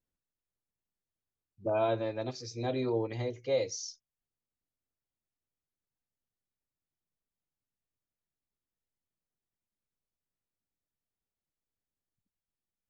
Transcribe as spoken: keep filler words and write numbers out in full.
ده ده, ده نفس سيناريو نهائي الكاس.